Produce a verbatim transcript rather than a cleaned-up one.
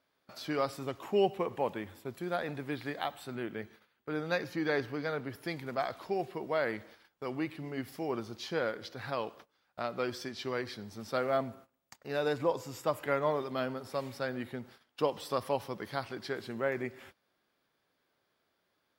to us as a corporate body. So do that individually, absolutely. But in the next few days, we're going to be thinking about a corporate way that we can move forward as a church to help uh, those situations. And so, um, you know, there's lots of stuff going on at the moment. Some saying you can drop stuff off at the Catholic Church in Rayleigh.